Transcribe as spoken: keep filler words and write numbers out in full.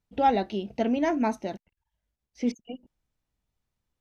Actual aquí. Terminas máster. Sí, sí.